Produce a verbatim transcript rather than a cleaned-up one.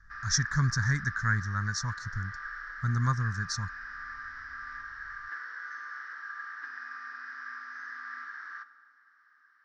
I should come to hate the cradle and its occupant, and the mother of its occupant.